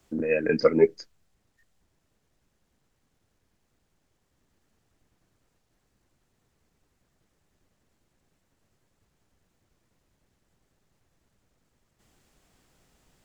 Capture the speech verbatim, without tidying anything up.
اللي هي الانترنت.